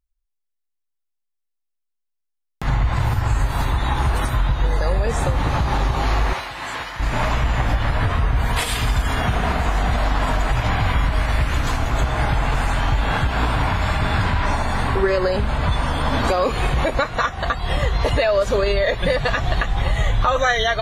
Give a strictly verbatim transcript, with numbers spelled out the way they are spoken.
Really? Go. That was weird. I was like, y'all